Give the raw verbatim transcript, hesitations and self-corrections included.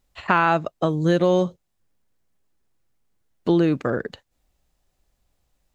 have a little bluebird?